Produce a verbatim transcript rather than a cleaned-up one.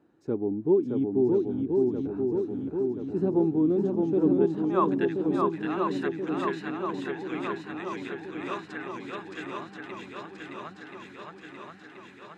시사본부 이부 이부 이부 시사본부는 청취자분들의 참여 기다리고 있습니다.